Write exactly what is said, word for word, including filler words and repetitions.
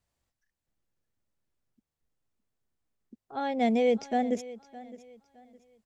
Aynen, evet, ben de